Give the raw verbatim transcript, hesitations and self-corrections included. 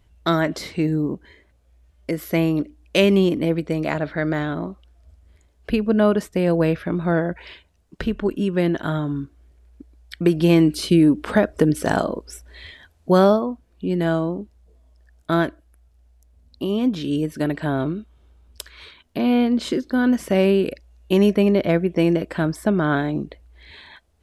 aunt who is saying any and everything out of her mouth. People know to stay away from her. People even um, begin to prep themselves. Well, you know, Aunt Angie is going to come and she's going to say anything and everything that comes to mind.